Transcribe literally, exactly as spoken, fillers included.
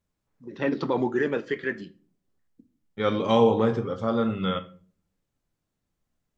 بتهيألي تبقى مجرمه الفكره دي. يلا اه والله تبقى فعلا